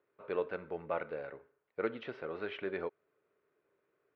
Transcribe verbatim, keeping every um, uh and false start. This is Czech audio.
pilotem bombardéru. Rodiče se rozešli v jeho